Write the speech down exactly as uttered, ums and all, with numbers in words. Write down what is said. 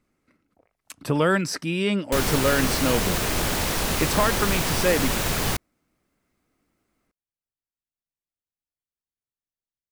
To learn skiing or to learn snowboarding? It's hard for me to say because